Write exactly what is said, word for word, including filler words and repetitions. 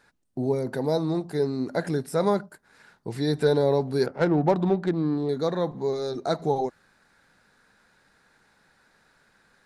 وكمان ممكن أكلة سمك. وفي ايه تاني يا ربي حلو برضو، ممكن يجرب آه، الأكوا.